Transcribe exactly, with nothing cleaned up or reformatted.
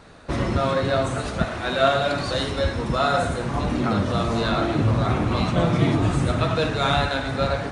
وإياهم رزقا حلالا طيبا مباركا فيه. يا رب الرحمن تقبل دعاءنا ببركة